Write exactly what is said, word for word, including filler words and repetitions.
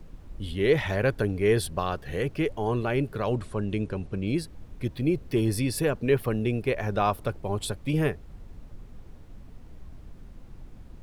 ये हैरत अंगेज बात है कि ऑनलाइन क्राउड फंडिंग कंपनीज कितनी तेजी से अपने फंडिंग के अहदाफ तक पहुंच सकती हैं।